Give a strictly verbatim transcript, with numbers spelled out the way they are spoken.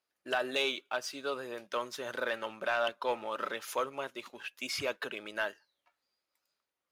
La ley ha sido desde entonces renombrada como "Reforma de Justicia Criminal".